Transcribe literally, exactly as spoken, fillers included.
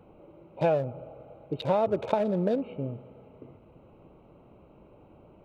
Herr, ich habe keinen Menschen.